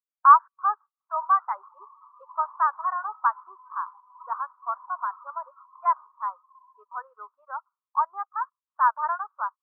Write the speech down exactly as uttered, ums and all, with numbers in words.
ଆଫଥସ୍ଟୋମାଟାଇଟିସ୍ ଏକ ସାଧାରଣ ପାଟି ଘା ଯାହା ସ୍ପର୍ଶ ମାଧ୍ୟମରେ ବ୍ୟାପିଥାଏ। ଏଭଳି ରୋଗୀର ଅନ୍ୟଥା ସାଧାରଣ ସ୍ୱାସ୍ଥ୍ୟ